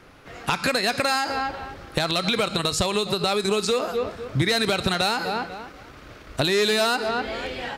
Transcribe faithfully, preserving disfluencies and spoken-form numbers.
అక్కడ ఎక్కడ యారు లడ్లు పెడుతున్నాడా? సౌలు దావీదు రోజు బిర్యానీ పెడుతున్నాడా? హల్లెలూయా.